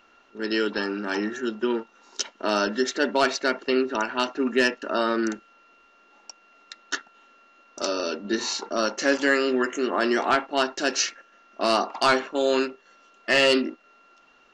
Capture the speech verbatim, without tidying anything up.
video than I usually do. Uh, just step-by-step things on how to get um, uh, this uh, tethering working on your iPod Touch, uh, iPhone, and